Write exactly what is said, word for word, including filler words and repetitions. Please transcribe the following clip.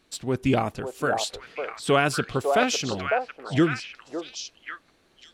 with the author first. So as a professional, you're